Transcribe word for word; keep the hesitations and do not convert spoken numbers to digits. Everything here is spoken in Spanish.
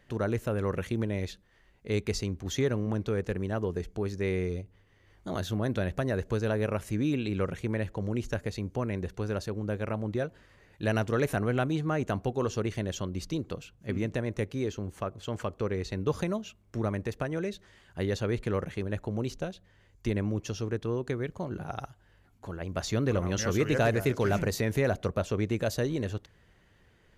naturaleza de los regímenes eh, que se impusieron en un momento determinado después de... No, en su momento en España, después de la Guerra Civil y los regímenes comunistas que se imponen después de la Segunda Guerra Mundial, la naturaleza no es la misma y tampoco los orígenes son distintos. Evidentemente aquí es un fa- son factores endógenos, puramente españoles. Ahí ya sabéis que los regímenes comunistas tienen mucho sobre todo que ver con la, con la invasión de la, la Unión, Unión Soviética, Soviética, es decir, con la presencia de las tropas soviéticas allí en esos...